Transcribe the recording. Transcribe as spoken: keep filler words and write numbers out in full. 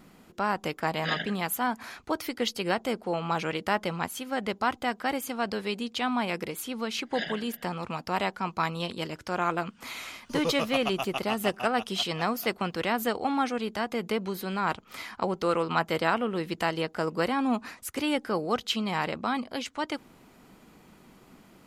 Dezbatere care, în opinia sa, pot fi câștigate cu o majoritate masivă de partea care se va dovedi cea mai agresivă și populistă în următoarea campanie electorală. Deutsche Welle titrează că la Chișinău se conturează o majoritate de buzunar. Autorul materialului, Vitalie Călgăreanu, scrie că oricine are bani își poate